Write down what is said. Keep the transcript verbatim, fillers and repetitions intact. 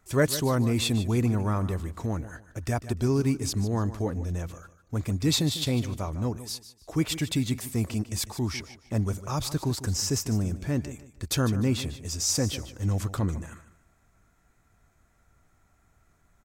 Threats to our nation waiting around every corner. Adaptability is more important than ever. When conditions change without notice, quick strategic thinking is crucial. And with obstacles consistently impending, determination is essential in overcoming them.